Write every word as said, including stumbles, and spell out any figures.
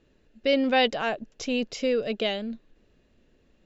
Been read at T two again.